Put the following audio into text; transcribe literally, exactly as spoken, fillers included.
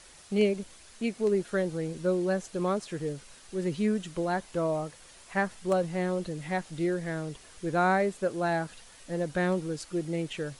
Nig, equally friendly, though less demonstrative, was a huge black dog, half bloodhound and half deerhound, with eyes that laughed and a boundless good nature.